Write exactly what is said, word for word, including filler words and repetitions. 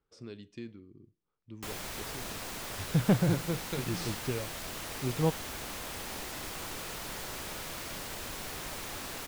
personnalité de, de vouloir tout casser. Justement.